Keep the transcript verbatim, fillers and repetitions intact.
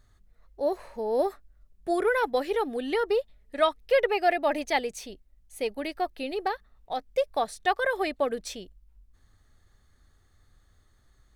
ଓଃ, ପୁରୁଣା ବହିର ମୂଲ୍ୟ ବି ରକେଟ୍ ବେଗରେ ବଢ଼ିଚାଲିଛି! ସେଗୁଡ଼ିକ କିଣିବା ଅତି କଷ୍ଟକର ହୋଇପଡ଼ୁଛି।